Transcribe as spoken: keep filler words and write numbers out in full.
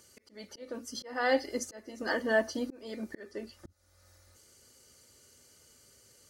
Effektivität und Sicherheit ist er diesen Alternativen ebenbürtig.